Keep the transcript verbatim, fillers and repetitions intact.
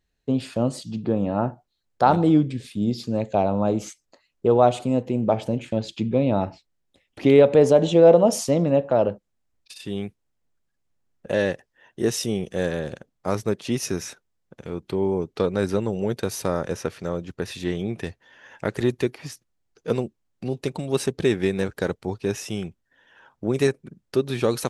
tem chance de ganhar. Tá meio difícil, né, cara? Mas eu acho que ainda tem bastante chance de ganhar. Porque apesar de chegaram na semi, né, cara? Sim. É, e assim, é, as notícias, eu tô, tô analisando muito essa, essa final de P S G e Inter. Acredito que eu não, não tem como você prever, né, cara? Porque assim, o Inter, todos os jogos tá